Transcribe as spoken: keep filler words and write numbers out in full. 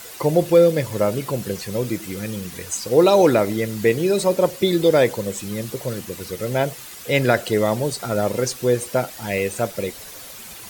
¿Cómo puedo mejorar mi comprensión auditiva en inglés? Hola, hola, bienvenidos a otra píldora de conocimiento con el profesor Hernán, en la que vamos a dar respuesta a esa pregunta.